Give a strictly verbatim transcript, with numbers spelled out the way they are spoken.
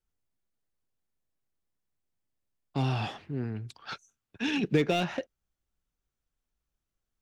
아, 음. 내가 해-